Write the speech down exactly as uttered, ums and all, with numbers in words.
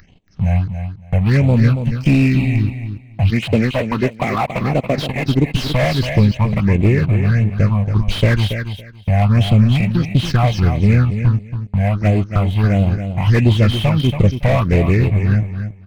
Né? Também é um momento que a gente também vai poder falar também da participação do Grupo Ceres com o Encontro Cabeleiro, né? Então, o Grupo Ceres é a nossa mídia oficial do evento, né? Vai fazer a, a realização do troféu Cabeleiro, né?